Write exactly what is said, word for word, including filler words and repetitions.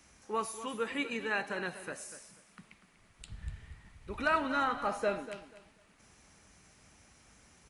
وَالصُّبْحِ إِذَا تَنَفَّسْ. Donc là, on a un qasam.